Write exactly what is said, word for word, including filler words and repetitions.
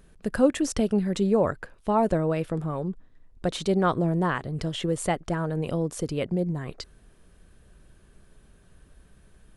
The coach was taking her to York, farther away from home, but she did not learn that until she was set down in the old city at midnight.